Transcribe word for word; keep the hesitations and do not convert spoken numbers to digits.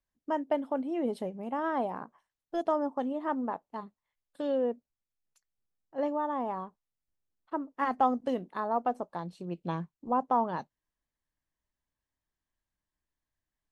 มันเป็นคนที่อยู่เฉยๆไม่ได้อ่ะคือตองเป็นคนที่ทำแบบอ่ะคือเรียกว่าอะไรอ่ะทำอ่ะตองตื่นอ่ะเล่าประสบการณ์ชีวิตนะว่าตองอ่ะ